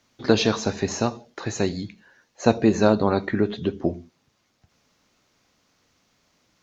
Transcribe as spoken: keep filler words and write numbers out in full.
Toute la chair s'affaissa, tressaillit, s'apaisa dans la culotte de peau.